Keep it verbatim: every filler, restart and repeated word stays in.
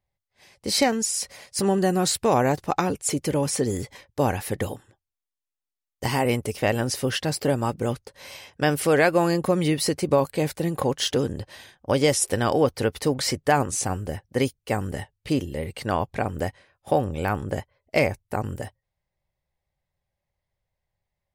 Det känns som om den har sparat på allt sitt raseri bara för dem. Det här är inte kvällens första strömavbrott, men förra gången kom ljuset tillbaka efter en kort stund och gästerna återupptog sitt dansande, drickande, pillerknaprande, hånglande, ätande.